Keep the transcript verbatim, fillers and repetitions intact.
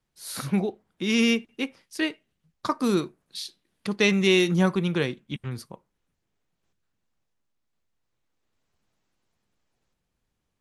すごっ。えー、え、それ、各し拠点でにひゃくにんぐらいいるんですか？